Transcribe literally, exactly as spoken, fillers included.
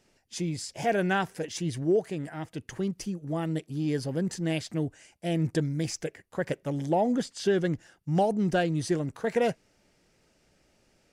She's had enough. She's walking after twenty-one years of international and domestic cricket. The longest-serving modern-day New Zealand cricketer.